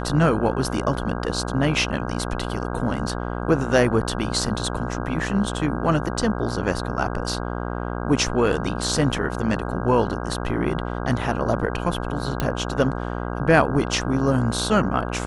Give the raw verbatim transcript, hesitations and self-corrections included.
to know what was the ultimate destination of these particular coins, whether they were to be sent as contributions to one of the temples of Aesculapius, which were the centre of the medical world at this period and had elaborate hospitals attached to them, about which we learn so much